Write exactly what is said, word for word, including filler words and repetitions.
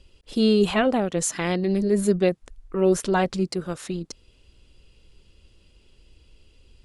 He held out his hand, and Elizabeth rose lightly to her feet.